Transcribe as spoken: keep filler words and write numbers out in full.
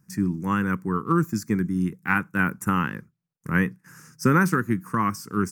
to line up where Earth is going to be at that time, right? So an asteroid could cross Earth